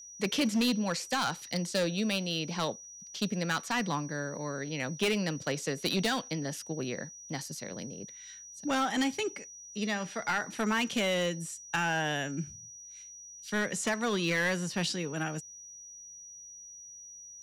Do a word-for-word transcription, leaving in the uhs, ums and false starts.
the kids need more stuff. And so you may need help keeping them outside longer or, you know, getting them places that you don't in the school year necessarily need. So. Well, and I think, you know, for our, for my kids, um, for several years, especially when I was